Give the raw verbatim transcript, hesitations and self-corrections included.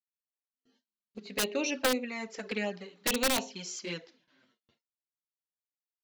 У тебя тоже появляются гряды? Первый раз есть свет.